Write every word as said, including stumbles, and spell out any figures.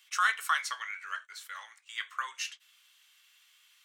tried to find someone to direct this film. He approached